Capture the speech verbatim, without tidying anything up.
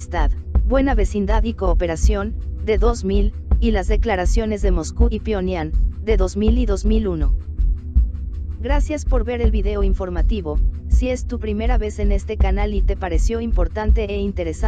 Stad, Buena Vecindad y Cooperación, de dos mil, y las declaraciones de Moscú y Pyongyang, de dos mil y dos mil uno. Gracias por ver el video informativo. Si es tu primera vez en este canal y te pareció importante e interesante,